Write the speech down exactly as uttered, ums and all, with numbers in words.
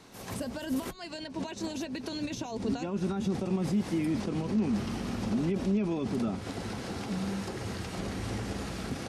Це перед вами, і ви не побачили вже бетономішалку, так? Я вже почав тормозити і тормоз... ну, не, не було куди.